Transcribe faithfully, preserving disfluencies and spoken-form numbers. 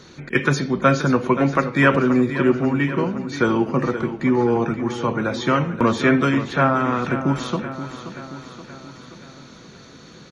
Esta circunstancia no fue compartida por el Ministerio Público, se dedujo el respectivo recurso de apelación. Conociendo dicho recurso,